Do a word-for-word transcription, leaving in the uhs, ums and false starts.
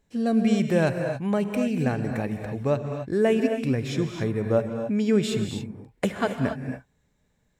ꯂꯝꯕꯤꯗ ꯃꯥꯏꯀꯩ ꯂꯥꯟꯅ ꯒꯥꯔꯤ ꯊꯧꯕ ꯂꯥꯏꯔꯤꯛ ꯂꯥꯏꯁꯨ ꯍꯩꯔꯕ ꯃꯤꯑꯣꯏꯁꯤꯡꯕꯨ ꯑꯩꯍꯥꯛꯅ